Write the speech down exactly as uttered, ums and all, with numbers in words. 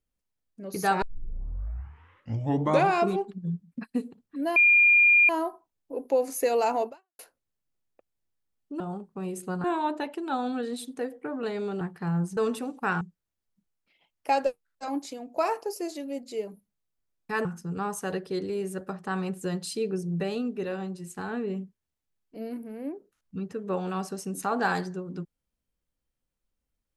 No E dava Não roubava Davam. comida. Não, não. O povo seu lá roubava. Não, com isso lá. Não, até que não. A gente não teve problema na casa. Então tinha um quarto. Cada um tinha um quarto ou vocês dividiam? Cada- Nossa, era aqueles apartamentos antigos, bem grandes, sabe? Uhum. Muito bom. Nossa, eu sinto saudade do, do